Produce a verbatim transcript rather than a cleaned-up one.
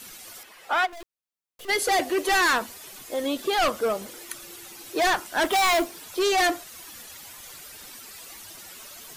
Alright, Trisha, good job. And he killed them. Yep, okay, see ya.